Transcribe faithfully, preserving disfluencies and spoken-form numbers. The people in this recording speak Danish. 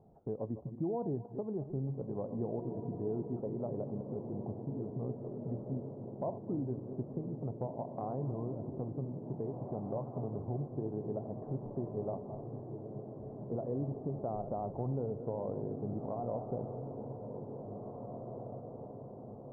Og hvis de gjorde det, så ville jeg synes, at det var i orden, at de lavede de regler eller indførte demokrati eller sådan noget. Hvis de opfyldte betingelserne for at eje noget, altså så er vi sådan tilbage til John Locke, sådan noget med homestead eller at købe det, eller, eller alle de ting, der, der er grundlaget for øh, den liberale opfattelse.